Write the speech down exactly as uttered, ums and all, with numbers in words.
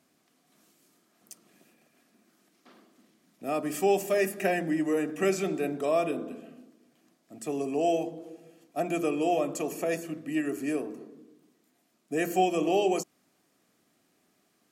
Now, before faith came, we were imprisoned and guarded until the law, under the law, until faith would be revealed. Therefore, the law was